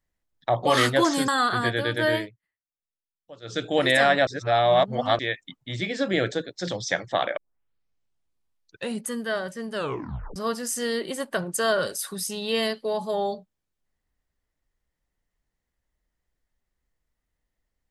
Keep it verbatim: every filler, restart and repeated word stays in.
啊，过年哇，过要吃，年啊啊，对对对对对，对不对？或者是过年啊，我就讲，要吃烧啊，我嗯哼，好也已经是没有这个这种想法了。哎，真的真的，有时候就是一直等着除夕夜过后，